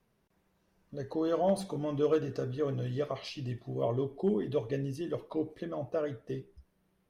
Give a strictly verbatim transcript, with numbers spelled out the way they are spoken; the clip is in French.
La cohérence commanderait d'établir une hiérarchie des pouvoirs locaux et d'organiser leur complémentarité.